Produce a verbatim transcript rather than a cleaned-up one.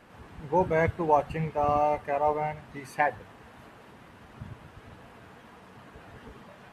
Go back to watching the caravan, he said.